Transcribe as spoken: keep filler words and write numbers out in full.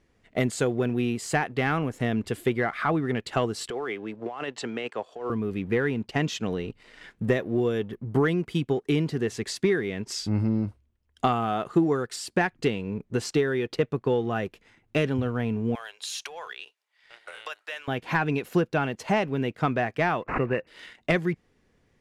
And so when we sat down with him to figure out how we were going to tell the story, we wanted to make a horror movie very intentionally that would bring people into this experience mm-hmm. uh, who were expecting the stereotypical, like, Ed and Lorraine Warren story, but then, like, having it flipped on its head when they come back out, so that every